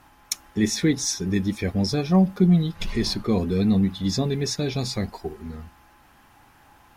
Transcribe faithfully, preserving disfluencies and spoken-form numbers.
Les suites des différents agents communiquent et se coordonnent en utilisant des messages asynchrones.